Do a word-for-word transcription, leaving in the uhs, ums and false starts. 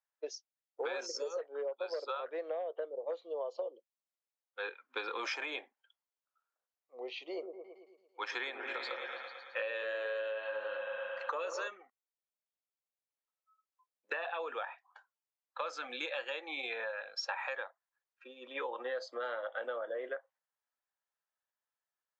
بس هو اللي كسب يعتبر ما بين اه تامر حسني واصاله وشيرين وشيرين وشيرين مش اصاله. آه... كاظم ده اول واحد. كاظم ليه اغاني ساحره، في ليه اغنيه اسمها انا وليلى